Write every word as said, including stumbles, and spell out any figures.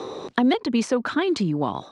I meant to be so kind to you all.